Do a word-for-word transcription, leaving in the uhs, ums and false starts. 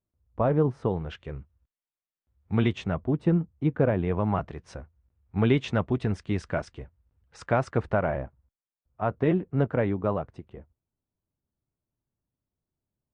Павел Солнышкин. Млечно-Путин и королева-матрица. Млечно-путинские сказки. Сказка вторая. Отель на краю галактики.